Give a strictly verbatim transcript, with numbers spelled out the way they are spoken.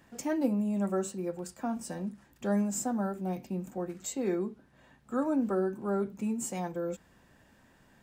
Attending the University of Wisconsin during the summer of nineteen forty-two, Gruenberg wrote Dean Sanders,